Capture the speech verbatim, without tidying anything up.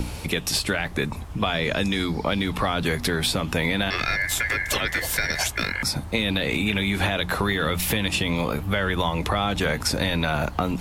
get distracted by a new a new project or something, and I, and uh, you know, you've had a career of finishing like, very long projects, and uh, un